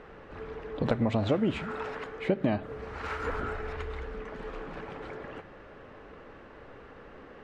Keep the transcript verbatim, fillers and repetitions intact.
To tak można zrobić. Świetnie.